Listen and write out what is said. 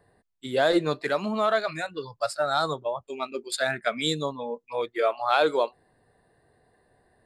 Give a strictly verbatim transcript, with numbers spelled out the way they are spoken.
Y ya, y nos tiramos una hora caminando, no pasa nada, nos vamos tomando cosas en el camino, nos, nos llevamos algo, vamos